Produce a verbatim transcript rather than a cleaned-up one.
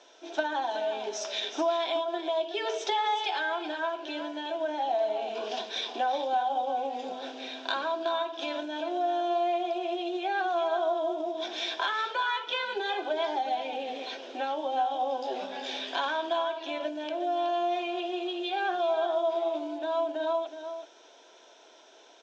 advice. Who I am to make you stay, I'm not giving that away. No, I'm not giving that away. Oh, I'm not giving that away. No, I'm not giving that away.